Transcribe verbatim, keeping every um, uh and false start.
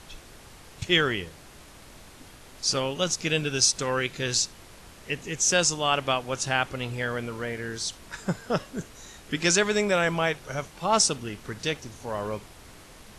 Period. So let's get into this story, because it, it says a lot about what's happening here in the Raiders. Because everything that I might have possibly predicted for our